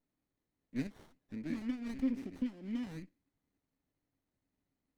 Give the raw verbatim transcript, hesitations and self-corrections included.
Hmm? Indeed.